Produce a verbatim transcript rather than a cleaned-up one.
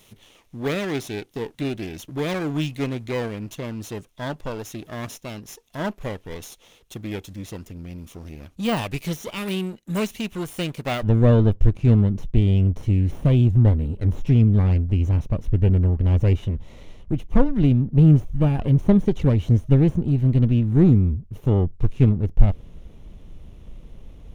Where is it that good is? Where are we going to go in terms of our policy, our stance, our purpose to be able to do something meaningful here? Yeah, because, I mean, most people think about the role of procurement being to save money and streamline these aspects within an organisation, which probably means that in some situations there isn't even going to be room for procurement with purpose.